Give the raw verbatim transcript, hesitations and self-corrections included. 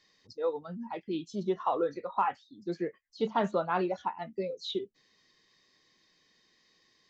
我觉得我们还可以继续讨论这个话题，就是去探索哪里的海岸更有趣。